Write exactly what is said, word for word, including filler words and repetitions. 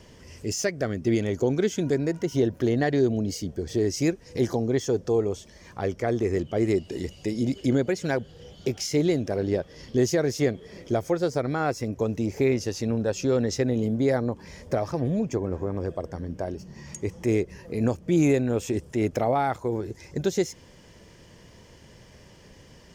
Exactamente, bien, el Congreso de Intendentes y el Plenario de Municipios, es decir, el Congreso de todos los alcaldes del país. De, este, y, y me parece una excelente realidad. Le decía recién, las Fuerzas Armadas en contingencias, inundaciones, en el invierno, trabajamos mucho con los gobiernos departamentales. Este, eh, nos piden los, este, trabajo, entonces